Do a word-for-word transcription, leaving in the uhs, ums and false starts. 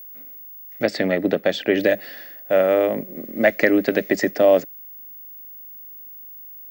Beszéljünk meg Budapestről is, de uh, megkerülted egy picit az